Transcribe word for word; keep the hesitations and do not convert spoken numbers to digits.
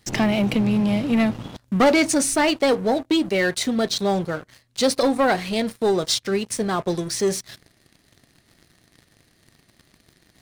It's kind of inconvenient, you know. But it's a sight that won't be there too much longer. Just over a handful of streets in Opelousas,